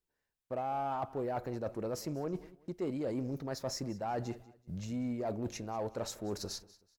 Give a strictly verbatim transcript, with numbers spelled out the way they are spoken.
para apoiar a candidatura da Simone, que teria aí muito mais facilidade de aglutinar outras forças